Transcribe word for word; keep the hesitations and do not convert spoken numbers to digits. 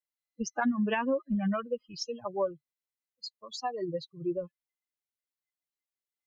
Está nombrado en honor de Gisela Wolf, esposa del descubridor.